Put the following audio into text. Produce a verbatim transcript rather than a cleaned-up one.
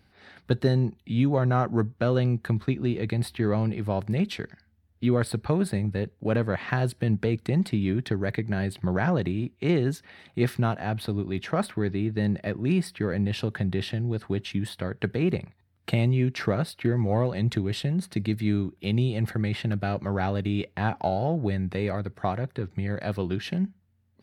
But then you are not rebelling completely against your own evolved nature. You are supposing that whatever has been baked into you to recognize morality is, if not absolutely trustworthy, then at least your initial condition with which you start debating. Can you trust your moral intuitions to give you any information about morality at all when they are the product of mere evolution?